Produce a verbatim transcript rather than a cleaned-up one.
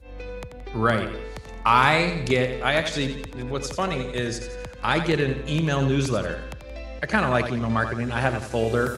Right. I get, I actually, what's funny is I get an email newsletter. I kind of like email marketing. I have a folder